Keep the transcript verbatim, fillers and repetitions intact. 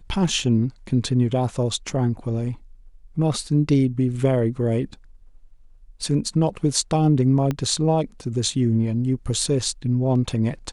passion, continued Athos tranquilly, must indeed be very great, since notwithstanding my dislike to this union you persist in wanting it.